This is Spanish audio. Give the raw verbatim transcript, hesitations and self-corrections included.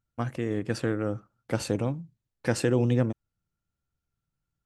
más que, que hacer casero. Casero únicamente.